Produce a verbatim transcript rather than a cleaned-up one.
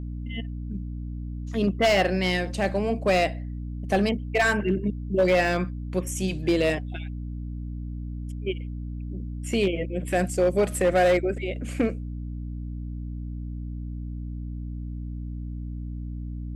interne, cioè comunque è talmente grande il mondo che è impossibile. Sì, sì, nel senso forse farei così.